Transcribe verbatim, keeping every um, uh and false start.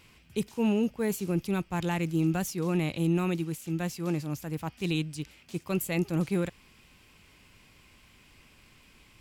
e comunque si continua a parlare di invasione e in nome di questa invasione sono state fatte leggi che consentono che ora